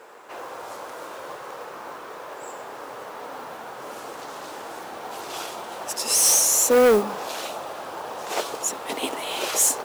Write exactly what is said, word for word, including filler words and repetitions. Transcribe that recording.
It's just so, so many leaves.